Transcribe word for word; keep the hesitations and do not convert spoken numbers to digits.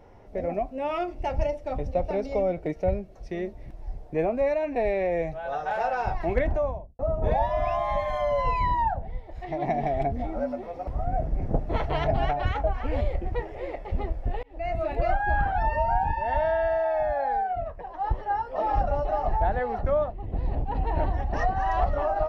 Pero no. No, está fresco. Está fresco también. El cristal, sí. ¿De dónde eran? De Guadalajara. ¡Un grito! ¿Ya le gustó?